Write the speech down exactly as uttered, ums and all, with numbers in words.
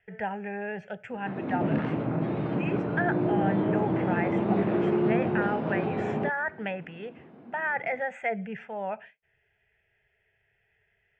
dollars or two hundred dollars. These are all low price offers. They are where you start maybe, but as I said before,